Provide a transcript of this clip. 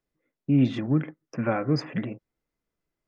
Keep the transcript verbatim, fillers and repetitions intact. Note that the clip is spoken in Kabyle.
Izwel, tbeɛdeḍ fell-i.